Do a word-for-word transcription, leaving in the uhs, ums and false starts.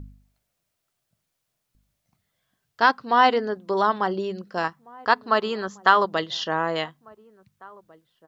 как маринет была малинка как марина стала большая